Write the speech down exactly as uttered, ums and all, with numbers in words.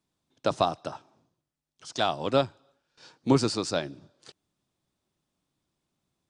der Vater. Ist klar, oder? Muss es so sein.